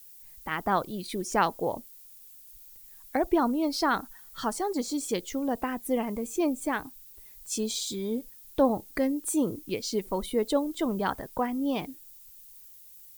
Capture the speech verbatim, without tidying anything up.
达到艺术效果。而表面上好像只是写出了大自然的现象，其实动跟静也是佛学中重要的观念。